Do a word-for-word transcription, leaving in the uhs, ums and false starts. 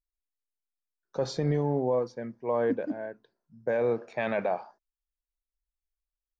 Cousineau was employed at Bell Canada.